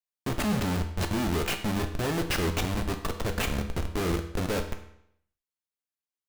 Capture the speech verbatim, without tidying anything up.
If you do, we wish you will find the church under the protection of birth and death.